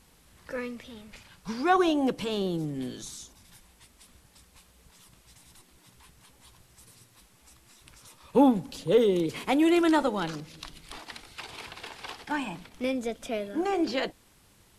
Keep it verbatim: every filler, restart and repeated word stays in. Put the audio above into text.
Growing pains. Growing pains. Okay, and you name another one. Go ahead. Ninja Turtle. Ninja